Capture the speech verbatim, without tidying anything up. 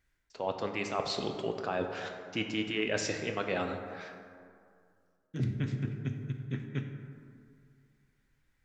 Torte und die ist absolut totgeil. Die, die, die esse ich immer gerne.